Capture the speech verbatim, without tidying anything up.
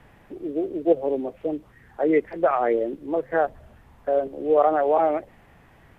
ugu horumarsan ayay ka dhacayeen marka waana waana